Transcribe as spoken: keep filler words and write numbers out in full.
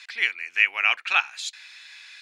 Clearly they were outclassed.